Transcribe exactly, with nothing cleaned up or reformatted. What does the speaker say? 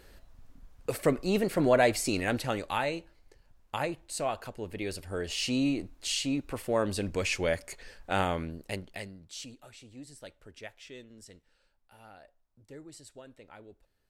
from even from what I've seen, and I'm telling you, I I saw a couple of videos of hers. She she performs in Bushwick, um, and and she oh she uses like projections, and uh, there was this one thing I will